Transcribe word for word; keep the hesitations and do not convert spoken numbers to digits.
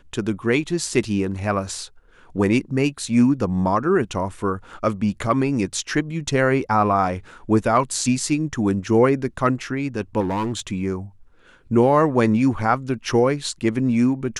to the greatest city in Hellas, when it makes you the moderate offer of becoming its tributary ally without ceasing to enjoy the country that belongs to you, nor when you have the choice given you between